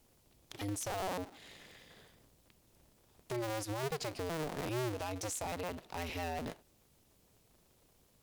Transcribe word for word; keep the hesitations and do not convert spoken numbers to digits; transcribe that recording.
And so there was one particular morning that I decided I had